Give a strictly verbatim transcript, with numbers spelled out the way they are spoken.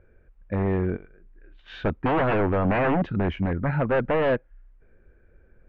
Øh, så det har jo været meget internationalt. Hvad har hvad, hvad er